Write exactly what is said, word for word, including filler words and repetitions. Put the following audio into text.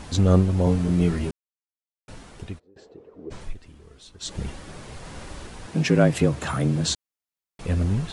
There's none among the myriad that existed who would pity or assist me. And should I feel kindness? Enemies?